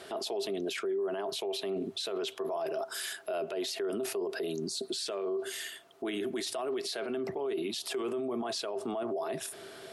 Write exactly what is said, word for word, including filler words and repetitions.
outsourcing industry. We're an outsourcing service provider uh, based here in the Philippines. So we we started with seven employees. Two of them were myself and my wife.